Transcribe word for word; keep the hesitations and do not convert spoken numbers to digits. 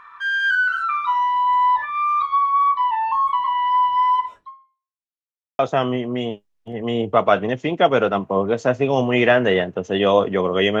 O sea, mi, mi, mi papá tiene finca, pero tampoco es así como muy grande ya. Entonces yo, yo creo que yo me